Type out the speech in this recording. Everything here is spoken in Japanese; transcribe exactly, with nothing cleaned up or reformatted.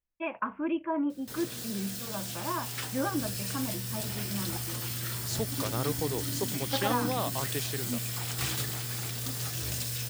で、アフリカに行くっていう人だったら、ルワンダってかなり最適なんですよ。そっか、なるほど。そっか、もう治安は安定してるんだ。